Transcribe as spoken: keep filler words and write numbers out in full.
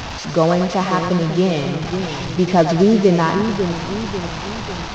going to happen again because we did not